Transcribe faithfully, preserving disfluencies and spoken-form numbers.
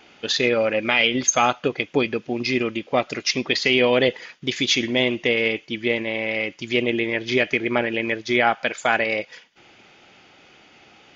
sei ore, ma è il fatto che poi dopo un giro di quattro, cinque, sei ore difficilmente ti viene, ti viene l'energia, ti rimane l'energia per fare